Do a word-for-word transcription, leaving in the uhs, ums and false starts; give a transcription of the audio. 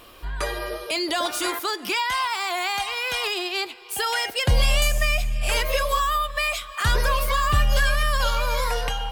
And don't you forget. So if you need me, if you want me, I'm gonna follow.